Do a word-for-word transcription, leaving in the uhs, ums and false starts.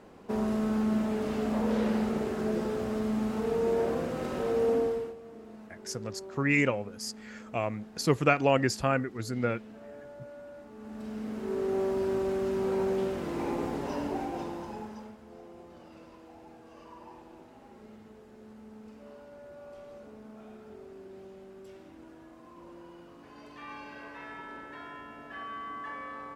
And let's create all this. Um, so for that longest time, it was in the